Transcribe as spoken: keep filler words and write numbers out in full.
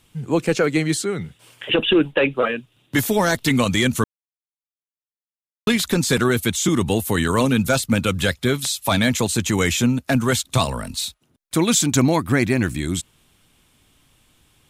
We'll catch up again with you soon. Catch up soon. Thanks, Ryan. Before acting on the information, please consider if it's suitable for your own investment objectives, financial situation, and risk tolerance. To listen to more great interviews,